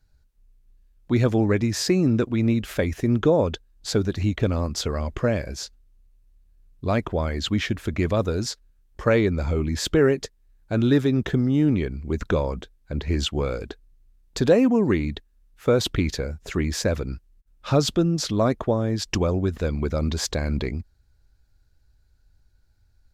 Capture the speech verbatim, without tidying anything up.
We have already seen that we need faith in God so that He can answer our prayers. Likewise, we should forgive others, pray in the Holy Spirit, and live in communion with God and His Word. Today we'll read First Peter three seven. Husbands likewise dwell with them with understanding,